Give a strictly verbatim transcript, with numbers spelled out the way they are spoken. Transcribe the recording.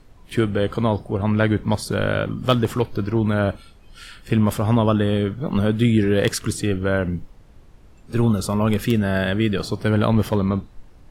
YouTube-kanal hvor han legger ut masse veldig flotte dronefilmer, for han har veldig han har dyr, eksklusiv drone, så han lager fine videoer, så det vil jeg anbefale meg